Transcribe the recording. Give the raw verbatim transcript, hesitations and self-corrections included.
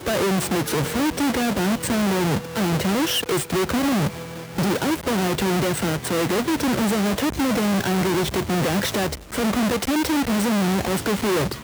bei uns mit sofortiger Barzahlung. Ein Tausch ist willkommen. Die Aufbereitung der Fahrzeuge wird in unserer topmodern eingerichteten Werkstatt von kompetentem Personal ausgeführt.